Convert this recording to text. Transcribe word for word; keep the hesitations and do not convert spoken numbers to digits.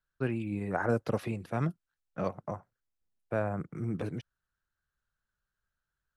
سوري، على الطرفين، فاهمة؟ اه اه. ف م- بس مش